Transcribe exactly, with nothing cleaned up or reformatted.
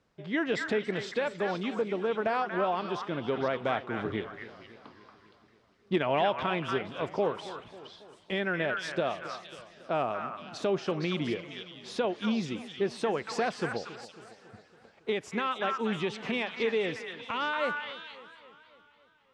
You're just taking a step going, you've been delivered out, well, I'm just going to go right back over here. You know, and all kinds of, of course, internet stuff, uh, social media, so easy, it's so accessible. It's not like we just can't, it is, I